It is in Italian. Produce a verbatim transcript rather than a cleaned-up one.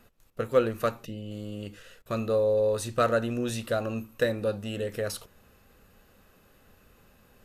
Per quello infatti quando si parla di musica non tendo a dire che ascolto